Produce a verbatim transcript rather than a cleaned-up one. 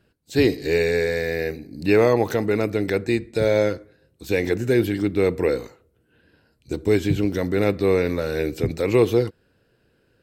Sí, eh, llevábamos campeonato en Catita, o sea, en Catita hay un circuito de prueba. Después se hizo un campeonato en, la, en Santa Rosa.